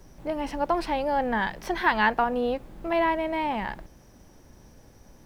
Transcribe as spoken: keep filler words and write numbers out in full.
ยังไงฉันก็ต้องใช้เงินน่ะฉันหางานตอนนี้ไม่ได้แน่ๆอ่ะ